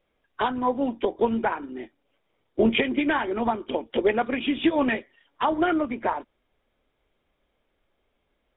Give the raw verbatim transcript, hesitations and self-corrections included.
hanno avuto condanne, un centinaio, novantotto per la precisione, a un anno di carcere.